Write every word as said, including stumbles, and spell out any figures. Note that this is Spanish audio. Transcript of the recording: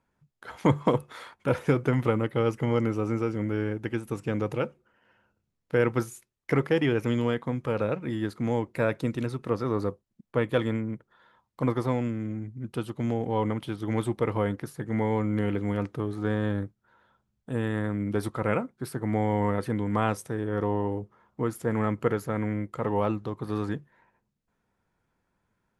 como tarde o temprano acabas como en esa sensación de, de que te estás quedando atrás. Pero pues creo que deriva de eso mismo de comparar y es como cada quien tiene su proceso. O sea, puede que alguien conozcas a un muchacho como, o a una muchacha como súper joven que esté como en niveles muy altos de, em, de su carrera, que esté como haciendo un máster o, o esté en una empresa en un cargo alto, cosas así.